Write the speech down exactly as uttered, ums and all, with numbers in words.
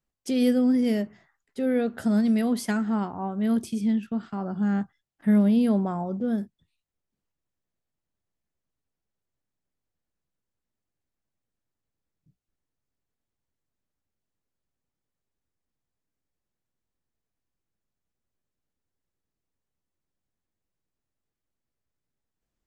这些东西就是可能你没有想好，没有提前说好的话，很容易有矛盾。